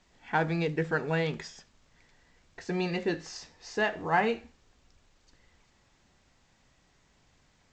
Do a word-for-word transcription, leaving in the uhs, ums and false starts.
having it different lengths. Because, I mean, if it's set right,